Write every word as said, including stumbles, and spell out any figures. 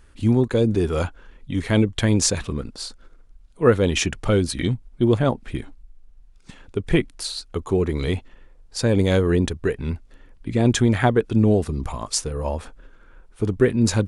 You will go thither, you can obtain settlements, or if any should oppose you, we will help you. The Picts, accordingly, sailing over into Britain, began to inhabit the northern parts thereof, for the Britons had